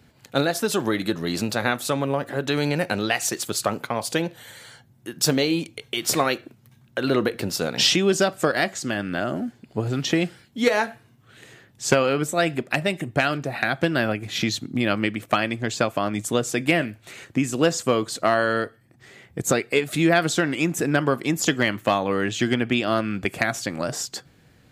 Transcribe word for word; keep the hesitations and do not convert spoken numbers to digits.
Unless there's a really good reason to have someone like her doing in it, unless it's for stunt casting, to me, it's like a little bit concerning. She was up for X-Men, though, wasn't she? Yeah. So it was like, I think, bound to happen. I like she's, you know, maybe finding herself on these lists. Again, these list folks are, it's like if you have a certain in- number of Instagram followers, you're going to be on the casting list.